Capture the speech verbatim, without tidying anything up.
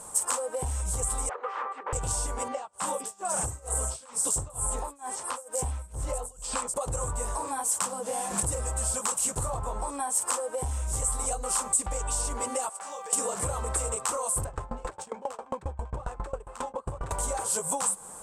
в клубе. Если я прошу тебя, ищи меня в клубе. Лучшие тусовки у нас в клубе. Где лучшие подруги? У нас в клубе. Где люди живут хип-хопом? У нас в клубе. Если я нужен тебе, ищи меня в клубе. Килограммы денег просто ни к чему. Мы покупаем только в клубах, вот как я живу.